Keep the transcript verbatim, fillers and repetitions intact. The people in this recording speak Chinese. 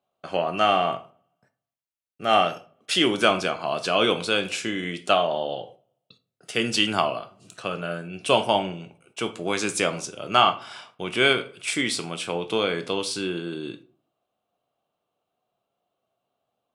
的话，那那譬如这样讲好了，假如永胜去到天津好了，可能状况就不会是这样子了。那我觉得去什么球队都是